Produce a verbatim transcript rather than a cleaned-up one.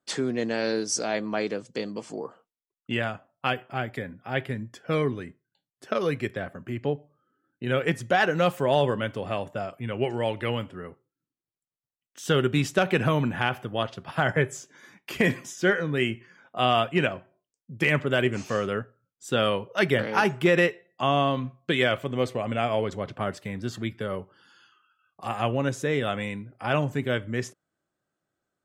tune in as I might have been before. Yeah, I, I can I can totally, totally get that from people. You know, it's bad enough for all of our mental health that, you know, what we're all going through. So to be stuck at home and have to watch the Pirates can certainly, uh, you know, damper that even further. So again, right. I get it. Um, but yeah, for the most part, I mean, I always watch the Pirates games. This week, though, I, I want to say, I mean, I don't think I've missed